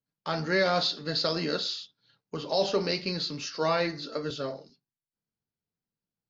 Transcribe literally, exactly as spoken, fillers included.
Andreas Vesalius was also making some strides of his own.